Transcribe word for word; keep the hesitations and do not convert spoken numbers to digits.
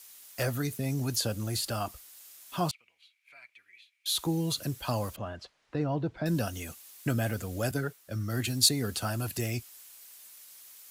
everything would suddenly stop. Hospitals, factories, schools, and power plants, they all depend on you, no matter the weather, emergency, or time of day.